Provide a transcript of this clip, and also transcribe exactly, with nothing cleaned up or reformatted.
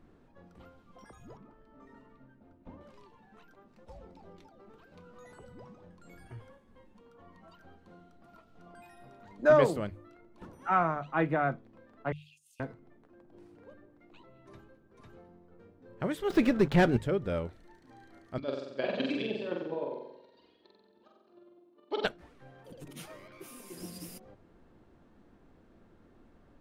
No! You missed one. Ah, uh, I got... I... How are we supposed to get the Captain Toad, though? On the what the?